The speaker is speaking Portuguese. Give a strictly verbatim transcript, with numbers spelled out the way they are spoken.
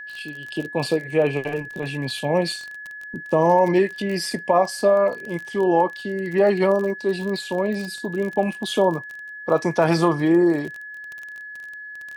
que, que ele consegue viajar entre as dimensões. Então, meio que se passa entre o Loki viajando entre as dimensões e descobrindo como funciona, para tentar resolver